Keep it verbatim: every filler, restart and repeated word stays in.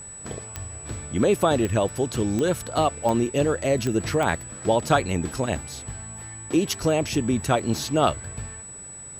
You may find it helpful to lift up on the inner edge of the track while tightening the clamps. Each clamp should be tightened snug.